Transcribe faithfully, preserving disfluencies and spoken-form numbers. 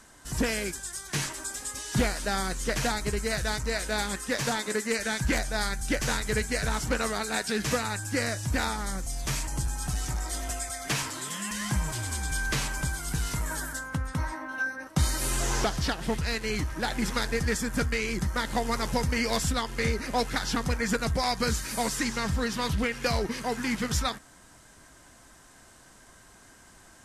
Take. Get down, get down, get it, get down, get down, get down, get it, get down, get down, get down, get it, get down, spin around like James Brown, get down. Back chat from any, like these man didn't listen to me. Man can't run up on me or slump me. I'll catch him when he's in the barbers. I'll see man through his man's window. I'll leave him slumped.